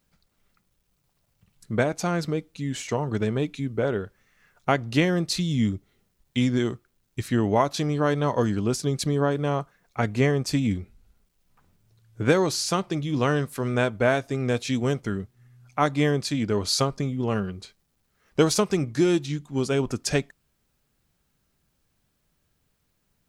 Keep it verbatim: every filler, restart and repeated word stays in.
Bad times make you stronger. They make you better. I guarantee you, either if you're watching me right now or you're listening to me right now, I guarantee you, there was something you learned from that bad thing that you went through. I guarantee you there was something you learned. There was something good you was able to take